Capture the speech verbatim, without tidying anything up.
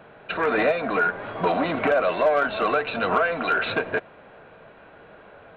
For the angler, but we've got a large selection of wranglers.